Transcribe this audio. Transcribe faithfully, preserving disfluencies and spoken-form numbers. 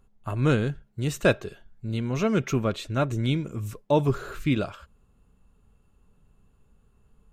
A my, niestety, nie możemy czuwać nad nim w owych chwilach.